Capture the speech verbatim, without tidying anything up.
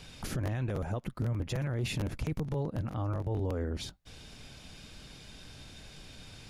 Fernando helped groom a generation of capable and honorable lawyers.